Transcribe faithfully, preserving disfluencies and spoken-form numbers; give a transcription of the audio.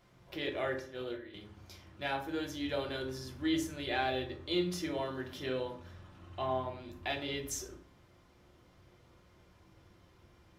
Kit Artillery. Now, for those of you who don't know, this is recently added into Armored Kill, um, and it's